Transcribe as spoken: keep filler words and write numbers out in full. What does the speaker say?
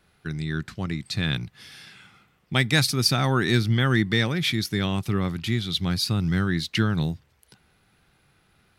in the year twenty ten. My guest this hour is Mary Bailey. She's the author of Jesus, My Son, Mary's Journal.